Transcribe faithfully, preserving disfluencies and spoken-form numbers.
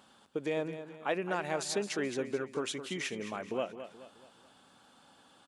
But then I did not have centuries of bitter persecution in my blood.